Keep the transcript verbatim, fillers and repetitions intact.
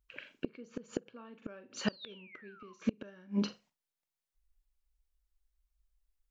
because the supplied ropes had been previously burned.